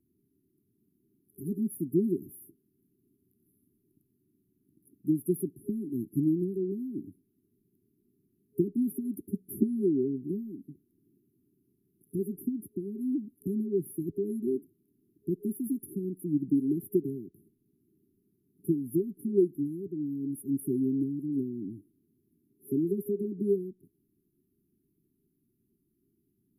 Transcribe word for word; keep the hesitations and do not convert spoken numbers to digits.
God used to do this. There's disappointment and you're not alone. Don't be afraid to peculiar of God. As a church body, I know we're separated, but this is a time for you to be lifted up. To virtually grab arms and say you're not alone. Some of us are going to be up.